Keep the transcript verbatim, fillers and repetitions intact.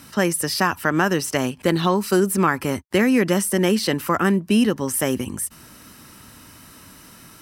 place to shop for Mother's Day than Whole Foods Market. They're your destination for unbeatable savings.